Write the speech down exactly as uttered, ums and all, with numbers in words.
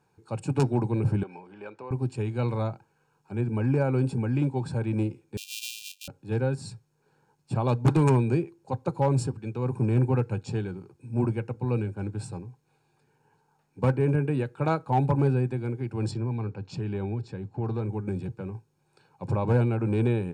ఖర్చుతో కూడుకున్న ఫిలిం, వీళ్ళు ఎంతవరకు చేయగలరా అనేది మళ్ళీ ఆలోచించి మళ్ళీ ఇంకొకసారిని జయరాజ్ చాలా అద్భుతంగా ఉంది. కొత్త కాన్సెప్ట్, ఇంతవరకు నేను కూడా టచ్ చేయలేదు. మూడు గెటప్ల్లో నేను కనిపిస్తాను. బట్ ఏంటంటే ఎక్కడా కాంప్రమైజ్ అయితే కనుక ఇటువంటి సినిమా మనం టచ్ చేయలేము, చేయకూడదు అని కూడా నేను చెప్పాను. అప్పుడు అభయ్ అన్నాడు, నేనే